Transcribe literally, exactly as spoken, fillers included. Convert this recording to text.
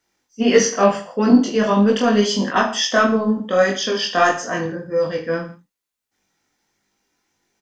Sie ist aufgrund ihrer mütterlichen Abstammung deutsche Staatsangehörige.